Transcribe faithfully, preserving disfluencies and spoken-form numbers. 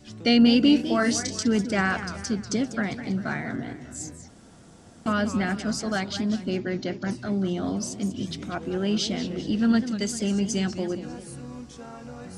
They may be forced to adapt to different environments, cause natural selection to favor different alleles in each population. We even looked at the same example with